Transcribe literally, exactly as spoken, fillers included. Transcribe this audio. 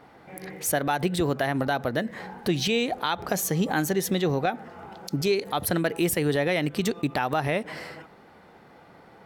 सर्वाधिक जो होता है मृदा अपरदन, तो ये आपका सही आंसर इसमें जो होगा ये ऑप्शन नंबर ए सही हो जाएगा, यानी कि जो इटावा है